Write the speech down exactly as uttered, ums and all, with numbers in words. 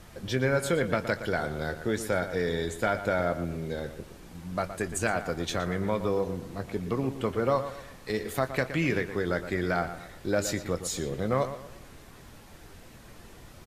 Generazione Bataclan, questa è stata mh, battezzata, diciamo, in modo anche brutto, però eh, fa capire quella che è la, la situazione, no?